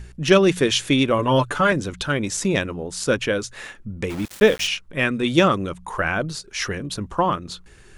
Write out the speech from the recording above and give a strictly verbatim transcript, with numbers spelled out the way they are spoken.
Jellyfish feed on all kinds of tiny sea animals such as baby fish and the young of crabs, shrimps, and prawns.